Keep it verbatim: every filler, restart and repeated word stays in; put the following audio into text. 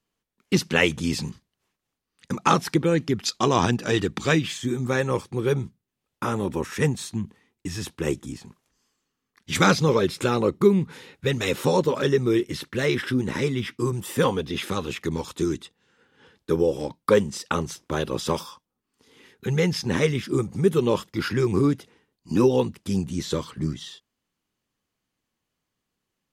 ist Bleigießen. Im Erzgebirg gibt's allerhand alte Bräuch, so im Weihnachten rim. Einer der schönsten ist es Bleigießen. Ich weiß noch als kleiner Gung, wenn mein Vater allemal is Blei schon heilig oben firmedig fertig gemacht hat. Da war er ganz ernst bei der Sach. Und wenn's n heilig um Mitternacht geschlungen hat, nurrend ging die Sach los.